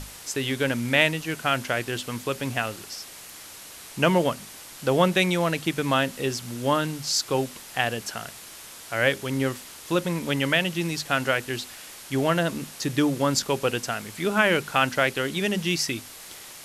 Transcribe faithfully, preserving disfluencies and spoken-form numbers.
So you're going to manage your contractors when flipping houses. Number one, the one thing you want to keep in mind is one scope at a time. All right, when you're flipping, when you're managing these contractors, you want them to do one scope at a time. If you hire a contractor or even a G C,